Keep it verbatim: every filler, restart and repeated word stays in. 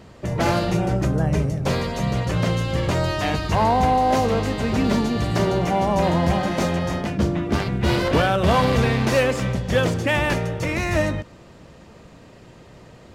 by her land, and all of its youthful heart. Well, loneliness just can't